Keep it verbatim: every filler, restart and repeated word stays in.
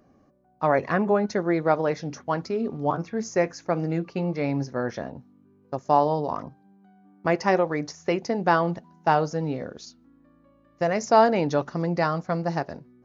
All right, I'm going to read Revelation twenty, one through six from the New King James Version. So follow along. My title reads, Satan Bound Thousand Years. Then I saw an angel coming down from the heaven,